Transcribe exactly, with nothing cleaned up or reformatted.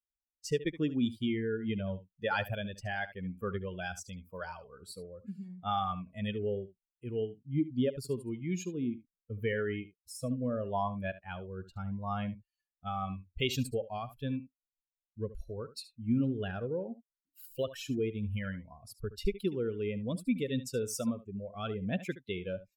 typically we hear, you know, the, I've had an attack and vertigo lasting for hours, or mm-hmm. um, and it will it will you, the episodes will usually vary somewhere along that hour timeline. Um, patients will often report unilateral fluctuating hearing loss, particularly, and once we get into some of the more audiometric data,